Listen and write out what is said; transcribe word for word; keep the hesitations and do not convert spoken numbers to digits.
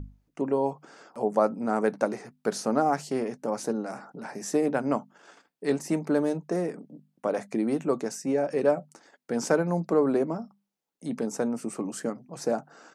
o van a haber tales personajes, esta va a ser la, las escenas, no. Él simplemente, para escribir, lo que hacía era pensar en un problema y pensar en su solución. O sea,